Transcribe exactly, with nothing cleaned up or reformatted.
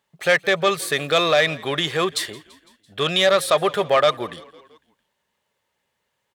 Inflatable single line ଗୁଡ଼ି ହେଉଛି ଦୁନିଆର ସବୁଠୁ ବଡ଼ ଗୁଡ଼ି ।